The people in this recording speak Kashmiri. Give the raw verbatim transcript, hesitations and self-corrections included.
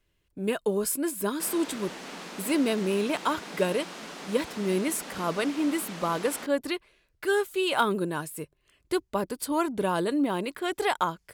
مےٚ اوس نہٕ زانٛہہ سوچمت ز مےٚ میلِہ اکھ گرٕ یتھ میٲنس خوابن ہٕندس باغس خٲطرٕ کٲفی آنگن آسہ، تہٕ پتہٕ ژھور درالن میانہ خٲطرٕ اکھ۔